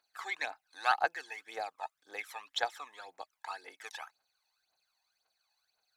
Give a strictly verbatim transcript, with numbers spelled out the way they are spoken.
ꯑꯩꯈꯣꯏꯅ ꯂꯥꯛꯑꯒ ꯂꯩꯕ ꯌꯥꯕ ꯂꯩꯐꯝ ꯆꯥꯐꯝ ꯌꯥꯎꯕ ꯀꯥ ꯂꯩꯒꯗ꯭ꯔꯥ?